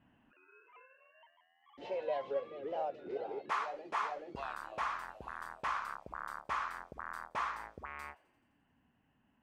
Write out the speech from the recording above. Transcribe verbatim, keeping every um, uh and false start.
Kill every blood, blood, blood, blood.